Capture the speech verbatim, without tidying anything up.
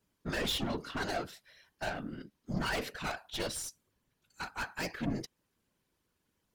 emotional kind of um, knife cut. Just I, I couldn't